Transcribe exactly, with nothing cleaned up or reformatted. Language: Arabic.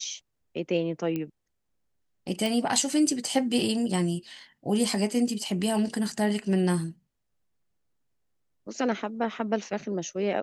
ايه تاني طيب؟ ايه تاني بقى؟ شوفي انتي بتحبي ايه يعني، قولي حاجات انتي بتحبيها ممكن اختار لك منها. بص انا حابه حابه الفراخ المشويه